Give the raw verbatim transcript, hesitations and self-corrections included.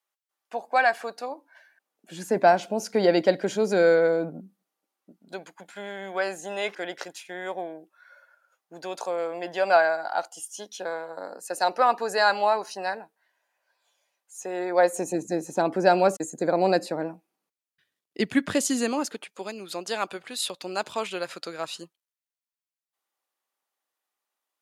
Pourquoi la photo ? Je sais pas, je pense qu'il y avait quelque chose euh... de beaucoup plus ouais, inné que l'écriture ou, ou d'autres euh, médiums euh, artistiques. Euh, ça s'est un peu imposé à moi au final. C'est, ouais, c'est, c'est, c'est, ça s'est imposé à moi, c'est, c'était vraiment naturel. Et plus précisément, est-ce que tu pourrais nous en dire un peu plus sur ton approche de la photographie ?